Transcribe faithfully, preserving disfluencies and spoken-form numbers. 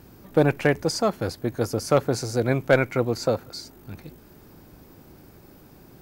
penetrate the surface, because the surface is an impenetrable surface. Okay.